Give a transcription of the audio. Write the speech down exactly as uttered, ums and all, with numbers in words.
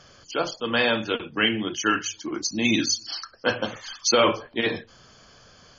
just the man to bring the church to its knees. So, it,